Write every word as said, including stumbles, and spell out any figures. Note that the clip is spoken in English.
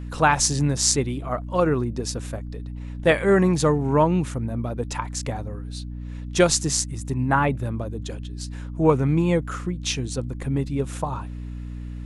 Classes in the city are utterly disaffected. Their earnings are wrung from them by the tax gatherers. Justice is denied them by the judges, who are the mere creatures of the Committee of Five.